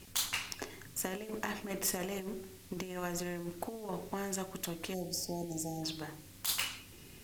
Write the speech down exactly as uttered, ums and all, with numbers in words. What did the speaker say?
Salim Ahmed Salim ndiye waziri mkuu wa kwanza kutokea visiwani Zanzibar.